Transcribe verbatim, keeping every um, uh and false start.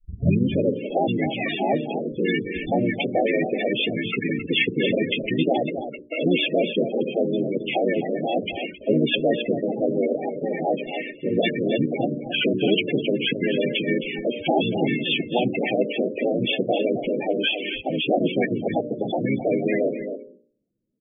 One sort of finding a hard part of it, almost to buy out the house and it should be allowed to do that. Irrespective of whether they're retired or not, irrespective of whether they have a regular income. So those people should be allowed to do it. If families want to help their parents to buy out their house, and as long as they can come up with the money by their